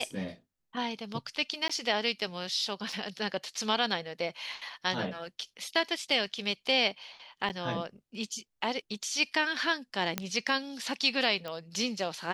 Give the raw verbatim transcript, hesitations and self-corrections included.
ですね。はい。で、目的なしで歩いてもしょうがない、なんかつまらないので、あの、はい。きスタート地点を決めて、あの、はい。いち、あれ、いちじかんはんからにじかん先ぐらいの神社を探